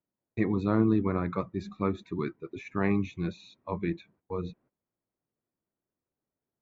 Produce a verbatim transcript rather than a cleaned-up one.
It was only when I got this close to it that the strangeness of it was